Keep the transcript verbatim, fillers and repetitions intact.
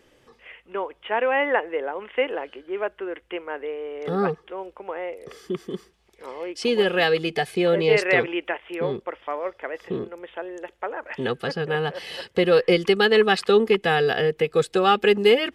No, Charo es la de la once, la que lleva todo el tema del ah. bastón, ¿cómo es? Ay, sí, de rehabilitación de y esto. De rehabilitación, mm. por favor, que a veces mm. no me salen las palabras. No pasa nada. Pero el tema del bastón, ¿qué tal? ¿Te costó aprender?